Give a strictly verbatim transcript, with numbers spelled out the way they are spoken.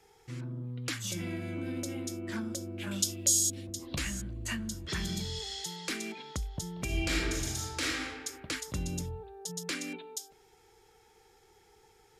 주문을 걸어 탕탕탕